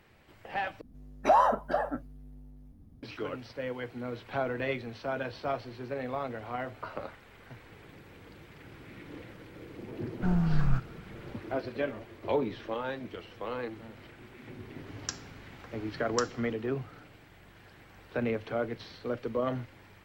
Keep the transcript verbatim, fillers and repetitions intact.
Half Couldn't stay away from those powdered eggs and sawdust sausages any longer, Harv. How's the general? Oh, he's fine, just fine. Think he's got work for me to do? Plenty of targets left to bomb?